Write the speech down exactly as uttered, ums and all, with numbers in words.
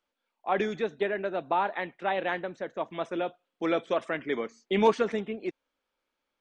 Or do you just get under the bar and try random sets of muscle up, pull-ups, or front levers? Emotional thinking is